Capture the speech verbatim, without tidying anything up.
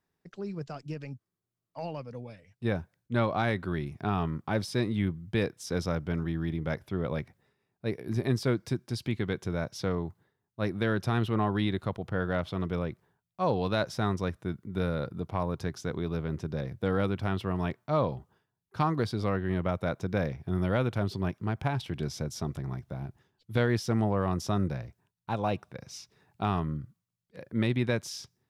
without giving all of it away. Yeah, no, I agree. Um, I've sent you bits as I've been rereading back through it. Like, like, and so to, to speak a bit to that. So like, there are times when I'll read a couple paragraphs and I'll be like, oh, well, that sounds like the, the, the politics that we live in today. There are other times where I'm like, oh, Congress is arguing about that today. And then there are other times I'm like, my pastor just said something like that. Very similar on Sunday. I like this. Um, maybe that's,